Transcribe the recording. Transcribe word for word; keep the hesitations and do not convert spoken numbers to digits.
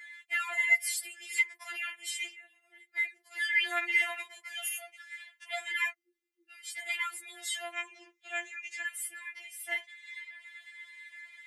İşte ben aslında şu an bu neredeyse